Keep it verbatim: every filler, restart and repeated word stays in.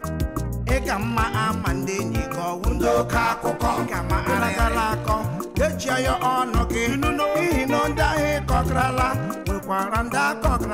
Egama amande nyigo wundo kakuko Egama anagalako Dejiayo ono ki Inuno ihino ndahe kokrala Wekwaranda kokra